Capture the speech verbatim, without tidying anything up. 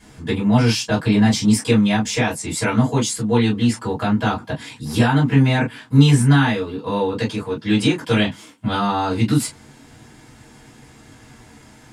Ты не можешь так или иначе ни с кем не общаться, и все равно хочется более близкого контакта. Я, например, не знаю о, таких вот людей, которые э, ведут